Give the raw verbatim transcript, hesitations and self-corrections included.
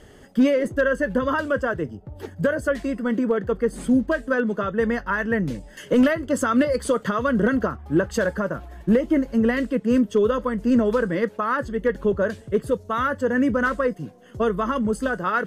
कि ये इस तरह से धमाल मचा देगी। दरअसल टी ट्वेंटी वर्ल्ड कप के सुपर ट्वेल्व मुकाबले में आयरलैंड ने इंग्लैंड के सामने एक सौ अट्ठावन रन का लक्ष्य रखा था, लेकिन इंग्लैंड की टीम चौदह पॉइंट तीन ओवर में पांच विकेट खोकर एक सौ पांच रन ही बना पाई थी और वहां मूसलाधार